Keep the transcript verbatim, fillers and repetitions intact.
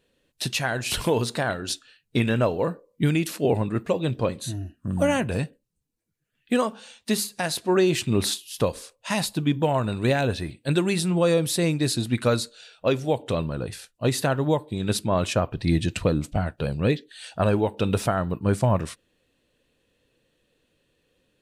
to charge those cars in an hour, you need four hundred plug-in points. Mm-hmm. Where are they? You know, this aspirational stuff has to be born in reality. And the reason why I'm saying this is because I've worked all my life. I started working in a small shop at the age of twelve part-time, right? And I worked on the farm with my father.